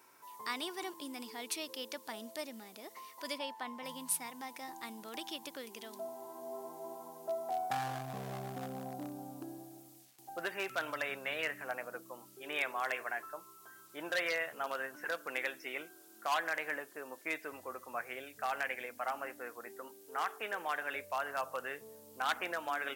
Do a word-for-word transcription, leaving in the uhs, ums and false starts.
அனைவரும் இந்த நிகழ்ச்சியை கேட்டு பயன்பெறுமாறு புதுகை பண்பலையின் சார்பாக அன்போடு கேட்டுக்கொள்கிறோம். புதுகை பண்பலையின் நேயர்கள் அனைவருக்கும் இனிய மாலை வணக்கம். இன்றைய நமது சிறப்பு நிகழ்ச்சியில் கால்நடைகளுக்கு முக்கியத்துவம் கொடுக்கும் வகையில் கால்நடைகளை பராமரிப்பது குறித்தும், நாட்டின மாடுகளை பாதுகாப்பது, நாட்டின மாடுகள்